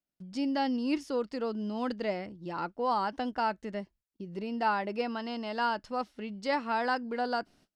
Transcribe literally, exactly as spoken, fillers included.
ಫ್ರಿಜ್ಜಿಂದ ನೀರ್ ಸೋರ್ತಿರೋದ್ ನೋಡ್ದ್ರೆ ಯಾಕೋ ಆತಂಕ ಆಗ್ತಿದೆ. ಇದ್ರಿಂದ ಅಡ್ಗೆ ಮನೆ ನೆಲ ಅಥ್ವಾ ಫ್ರಿಜ್ಜೇ ಹಾಳಾಗ್ಬಿಡಲ್ಲ.